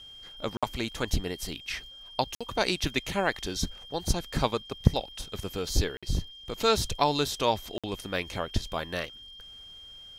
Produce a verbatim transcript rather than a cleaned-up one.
of roughly twenty minutes each. I'll talk about each of the characters once I've covered the plot of the first series. But first, I'll list off all of the main characters by name.